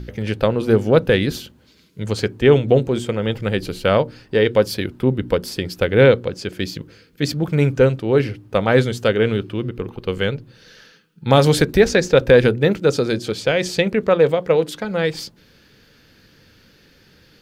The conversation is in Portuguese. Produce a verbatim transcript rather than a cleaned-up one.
marketing digital nos levou até isso, em você ter um bom posicionamento na rede social, e aí pode ser YouTube, pode ser Instagram, pode ser Facebook. Facebook nem tanto hoje, está mais no Instagram e no YouTube, pelo que eu estou vendo. Mas você ter essa estratégia dentro dessas redes sociais sempre para levar para outros canais.